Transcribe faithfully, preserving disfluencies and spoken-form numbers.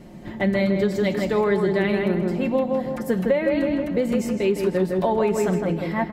And then just next door is the dining room table. It's a very busy space where there's always something happening.